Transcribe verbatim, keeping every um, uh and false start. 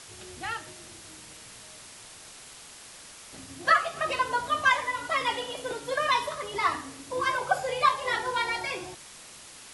Jam! Bakit pakiramdam ko para na lang tayo naging sunod-sunuran sa kanila? Kung anong gusto nila, ginagawa natin.